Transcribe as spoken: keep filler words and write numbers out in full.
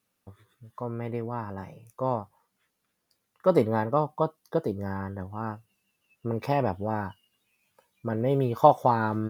ก็ไม่ได้ว่าอะไร ก็ ก็ติดงาน ก็ ก็ ก็ติดงาน แต่ว่ามันแค่แบบว่า มันไม่มีข้อความ